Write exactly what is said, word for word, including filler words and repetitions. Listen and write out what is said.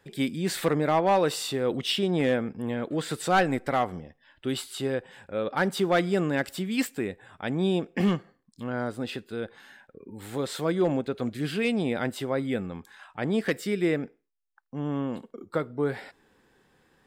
И сформировалось учение о социальной травме. То есть антивоенные активисты, они, значит, в своем вот этом движении антивоенном, они хотели как бы